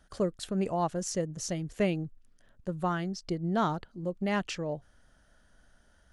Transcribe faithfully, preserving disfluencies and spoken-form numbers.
Clerks from the office said the same thing. The vines did not look natural.